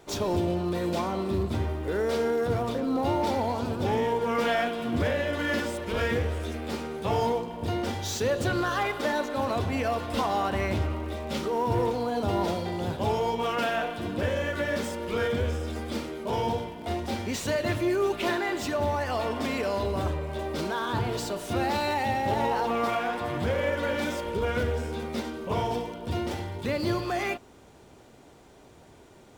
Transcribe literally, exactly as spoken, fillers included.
Told me one early morning over at Mary's place, oh, said tonight there's gonna be a party going on over at Mary's place, oh. He said if you can enjoy a real nice affair over at Mary's place, oh, then you make